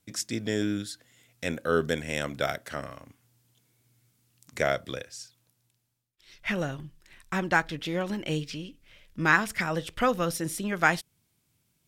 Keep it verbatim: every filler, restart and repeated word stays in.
sixty news and urban ham dot com. God bless. Hello, I'm Doctor Geraldine Agee, Miles College Provost and Senior Vice